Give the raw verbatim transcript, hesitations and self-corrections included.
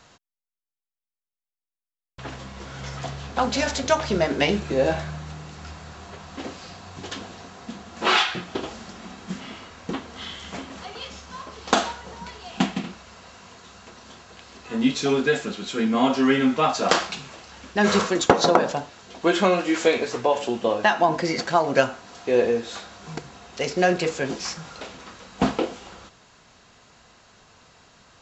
Oh, do you have to document me? Yeah. Can you tell the difference between margarine and butter? No difference whatsoever. Which one do you think is the bottle though? That one, because it's colder. Yeah, it is. There's no difference.